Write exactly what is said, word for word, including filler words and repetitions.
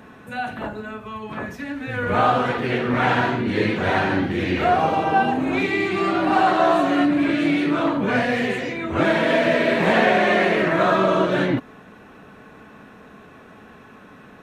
The hell of a way to be rollicking Randy Dandy. Oh, evil was an evil way, way, hey, rolling.